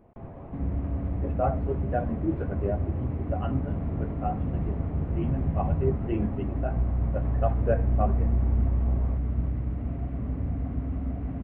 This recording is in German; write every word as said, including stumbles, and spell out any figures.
Der stark zurückgegangene Güterverkehr bedient unter anderem über die Bahnstrecke Bremen-Pfarrkirch-Bremen-Wegensach das Kraftwerk Pfarrkirch.